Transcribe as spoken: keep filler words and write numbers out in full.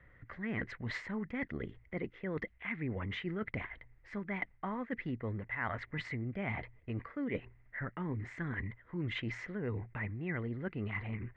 The glance was so deadly that it killed everyone she looked at, so that all the people in the palace were soon dead, including her own son, whom she slew by merely looking at him.